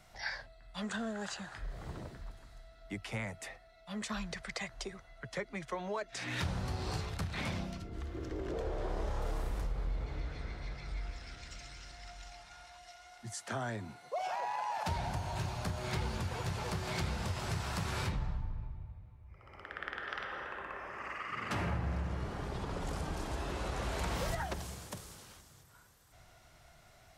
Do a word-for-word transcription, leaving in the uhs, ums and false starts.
I'm coming with you. You can't. I'm trying to protect you. Protect me from what? It's time.